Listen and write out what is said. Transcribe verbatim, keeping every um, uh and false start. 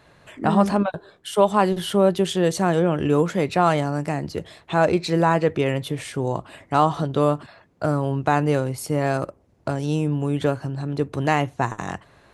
然后他嗯们说话就是说，就是像有一种流水账一样的感觉，还有一直拉着别人去说，然后很多，嗯，我们班的有一些，呃，英语母语者，可能他们就不耐烦，